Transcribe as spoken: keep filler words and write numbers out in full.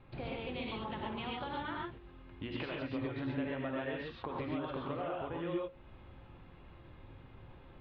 que tenemos la comunidad autónoma. Y es que la situación sanitaria en Baleares continúa descontrolada, por ello